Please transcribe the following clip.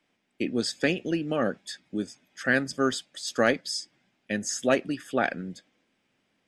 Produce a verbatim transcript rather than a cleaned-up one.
It was faintly marked with transverse stripes and slightly flattened.